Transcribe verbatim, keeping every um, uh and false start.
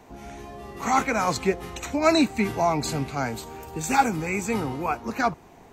Crocodiles get twenty feet long sometimes. Is that amazing or what? Look how